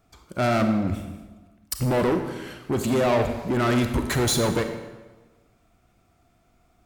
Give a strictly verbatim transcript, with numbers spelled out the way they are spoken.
um, model with Yao. You know, you put Kursel back